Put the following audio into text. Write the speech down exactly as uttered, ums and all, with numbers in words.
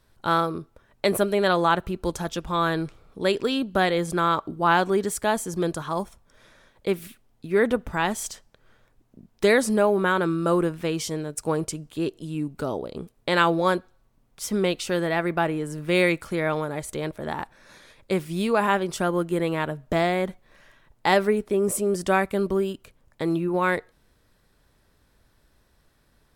Um, and something that a lot of people touch upon lately, but is not widely discussed, is mental health. If you're depressed, there's no amount of motivation that's going to get you going. And I want to make sure that everybody is very clear on what I stand for that. If you are having trouble getting out of bed, everything seems dark and bleak, and you aren't